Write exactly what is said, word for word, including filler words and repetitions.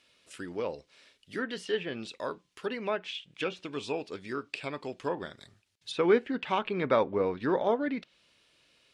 free will. Your decisions are pretty much just the result of your chemical programming. So if you're talking about will, you're already